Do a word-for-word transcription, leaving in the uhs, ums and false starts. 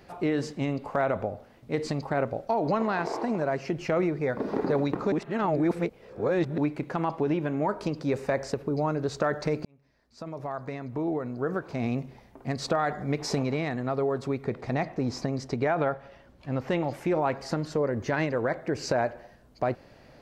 is incredible. It's incredible. Oh, one last thing that I should show you here that we could, you know, we, we could come up with even more kinky effects if we wanted to start taking some of our bamboo and river cane and start mixing it in. In other words, we could connect these things together and the thing will feel like some sort of giant erector set by